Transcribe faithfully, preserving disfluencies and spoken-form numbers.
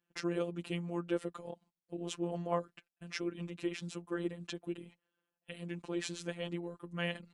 Trail became more difficult, but was well marked and showed indications of great antiquity, and in places the handiwork of man.